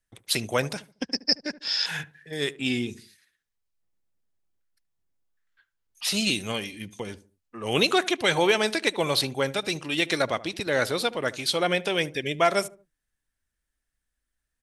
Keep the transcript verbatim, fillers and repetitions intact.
cincuenta. Eh, y sí, no, y, y pues lo único es que pues obviamente que con los cincuenta te incluye que la papita y la gaseosa, pero aquí solamente veinte mil barras.